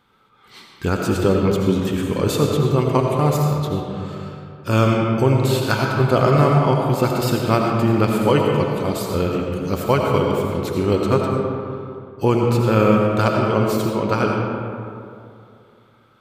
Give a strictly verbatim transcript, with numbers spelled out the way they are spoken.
Der hat sich da ganz positiv geäußert zu unserem Podcast. Also, ähm, und er hat unter anderem auch gesagt, dass er gerade den Lafroig-Podcast, äh, die Lafroig-Folge von uns gehört hat. Und äh, da hatten wir uns drüber unterhalten.